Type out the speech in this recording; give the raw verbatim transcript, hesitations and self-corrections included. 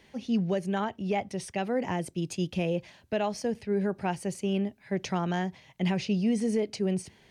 He was not yet discovered as B T K, but also through her processing her trauma and how she uses it to inspire